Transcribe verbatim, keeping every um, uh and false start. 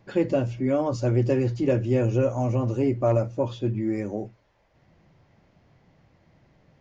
La discrète influence avait averti la Vierge engendrée par la force du héros.